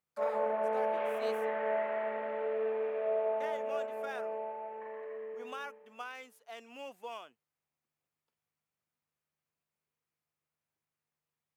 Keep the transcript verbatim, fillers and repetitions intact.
Hey, Monty Pharaoh, we mark the mines and move on.